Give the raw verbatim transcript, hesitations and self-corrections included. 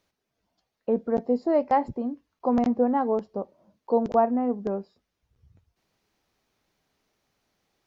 El proceso de casting comenzó en agosto con Warner Bros.